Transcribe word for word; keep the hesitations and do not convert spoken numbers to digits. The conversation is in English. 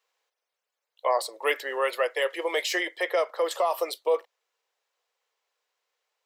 Awesome. Great three words right there. People, make sure you pick up Coach Coughlin's book.